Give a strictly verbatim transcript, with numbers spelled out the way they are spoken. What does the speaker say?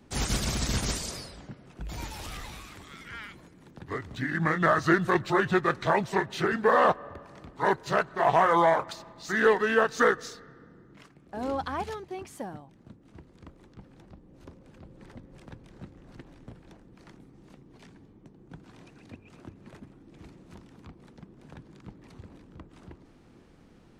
The demon has infiltrated the council chamber? Protect the hierarchs! Seal the exits! Oh, I don't think so.